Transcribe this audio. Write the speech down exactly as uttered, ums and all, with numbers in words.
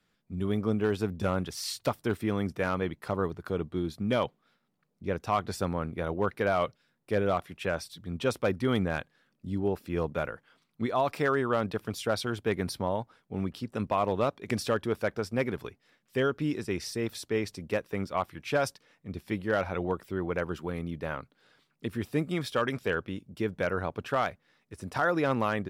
New Englanders have done, just stuff their feelings down, maybe cover it with a coat of booze. No, you got to talk to someone. You got to work it out, get it off your chest. And just by doing that, you will feel better. We all carry around different stressors, big and small. When we keep them bottled up, it can start to affect us negatively. Therapy is a safe space to get things off your chest and to figure out how to work through whatever's weighing you down. If you're thinking of starting therapy, give BetterHelp a try. It's entirely online,